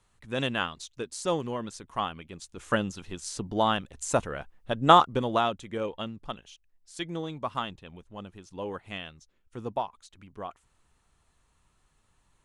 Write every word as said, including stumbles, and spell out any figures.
then announced that so enormous a crime against the friends of his sublime et cetera had not been allowed to go unpunished, signaling behind him with one of his lower hands for the box to be brought forward.